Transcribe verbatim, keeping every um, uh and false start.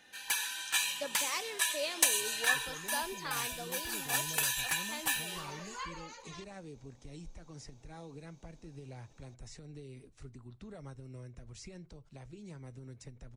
The Batten family were for some time the leading merchants of Penzance. Pero es grave porque ahí está concentrado gran parte de la plantación de fruticultura, más de un noventa por ciento, las viñas más de un ochenta por ciento.